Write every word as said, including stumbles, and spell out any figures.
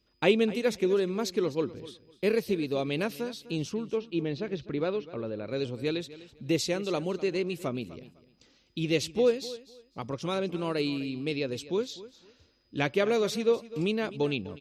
Hay mentiras que duelen más que los golpes. He recibido amenazas, insultos y mensajes privados, habla de las redes sociales, deseando la muerte de mi familia. Y después, aproximadamente una hora y media después, la que ha hablado ha sido Mina Bonino.